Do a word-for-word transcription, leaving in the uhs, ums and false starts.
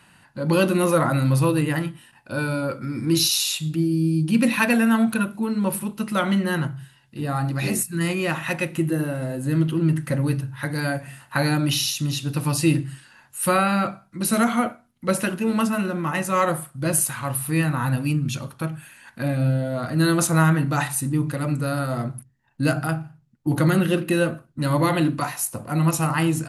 بغض النظر عن المصادر يعني. آه، مش بيجيب الحاجة اللي أنا ممكن أكون المفروض تطلع مني أنا. يعني مم. بحس إن هي حاجة كده زي ما تقول متكروتة، حاجة حاجة مش مش بتفاصيل. فبصراحة بستخدمه مثلا لما عايز أعرف بس حرفيا عناوين مش أكتر. آه، إن أنا مثلا أعمل بحث بيه والكلام ده لأ. وكمان غير كده لما بعمل البحث، طب أنا مثلا عايز